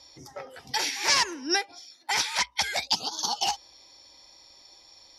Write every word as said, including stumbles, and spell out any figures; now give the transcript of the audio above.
Ahem.